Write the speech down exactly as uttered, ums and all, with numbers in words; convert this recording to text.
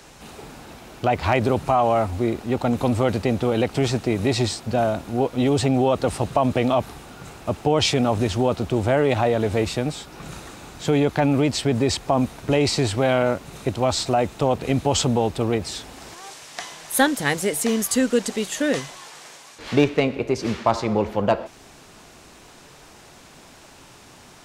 like hydropower, we, you can convert it into electricity. This is the, using water for pumping up a portion of this water to very high elevations. So you can reach with this pump places where it was like thought impossible to reach. Sometimes it seems too good to be true. They think it is impossible for that